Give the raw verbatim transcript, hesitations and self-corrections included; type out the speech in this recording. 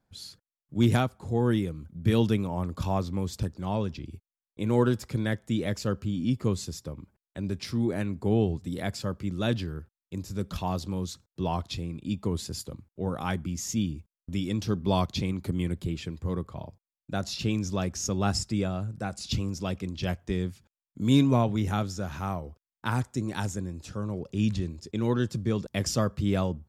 We have Corium building on Cosmos technology in order to connect the X R P ecosystem and the true end goal, the X R P ledger, into the Cosmos blockchain ecosystem, or I B C, the Inter-Blockchain Communication Protocol. That's chains like Celestia, that's chains like Injective. Meanwhile, we have Zahao acting as an internal agent in order to build X R P L